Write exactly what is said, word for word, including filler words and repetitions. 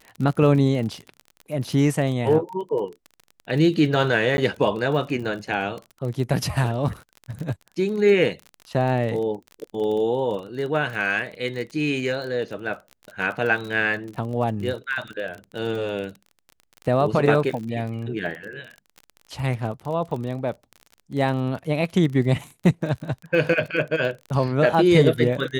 มักโรนีแอนแอนชีสอะไรเงี้ยโอ้ครับอันนี้กินตอนไหนอะอย่าบอกนะว่ากินตอนเช้าผมกินตอนเช้า จริงดิใช่โอ้โหเรียกว่าหา energy เยอะเลยสำหรับหาพลังงานทั้งวันเยอะมากเลยอะเออแต่โอ้ว่าพอดีว่าสปาเกตผมยังตี้ตัวใหญ่แล้วเนี่ย ใช่ครับเพราะว่าผมยังแบบยังยังแอคทีฟอยู่ไงผม ก็แต่พี่ก็แอคทีฟเยอะเป็นคนหนึ่ง